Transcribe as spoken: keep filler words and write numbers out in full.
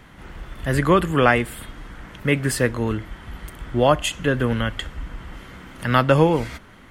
As you go through life, make this a goal. Watch the donut and not the hole.